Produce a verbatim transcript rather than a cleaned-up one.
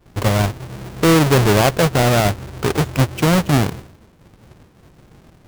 गया। फिर जब वापस आया तो उसकी चोंच में